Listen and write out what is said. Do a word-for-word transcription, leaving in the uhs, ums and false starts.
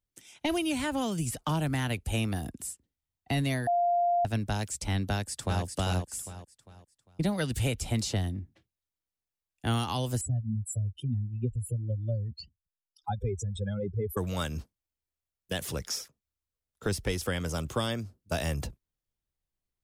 And when you have all of these automatic payments and they're seven bucks, ten bucks, twelve bucks, twelve, twelve, twelve, you don't really pay attention. Uh, all of a sudden, it's like, you know, you get this little alert. I pay attention. I only pay for one. Netflix. Chris pays for Amazon Prime. The end.